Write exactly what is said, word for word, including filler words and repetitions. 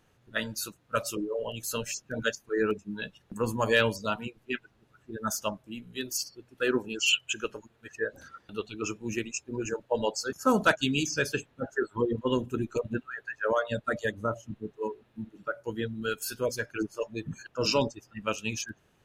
Ukraińców pracują, oni chcą ściągać swoje rodziny, rozmawiają z nami, wiemy, że to za chwilę nastąpi, więc tutaj również przygotowujemy się do tego, żeby udzielić tym ludziom pomocy. Są takie miejsca, jesteśmy z wojewodą, który koordynuje te działania, tak jak zawsze, bo to, że tak powiem, w sytuacjach kryzysowych to rząd jest najważniejszy.